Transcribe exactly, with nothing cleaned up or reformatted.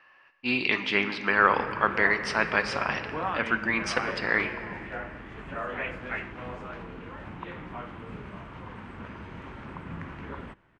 He and James Merrill are buried side by side, Evergreen Cemetery.